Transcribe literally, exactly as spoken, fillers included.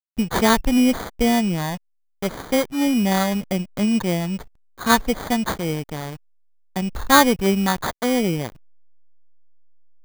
to Japanese fairness is certainly known in England half a century ago, and probably much earlier.